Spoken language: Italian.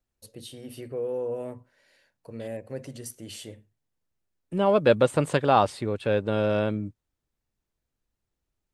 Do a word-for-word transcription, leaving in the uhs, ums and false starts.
specifico? Come, come ti gestisci? No, vabbè, è abbastanza classico, cioè, ehm,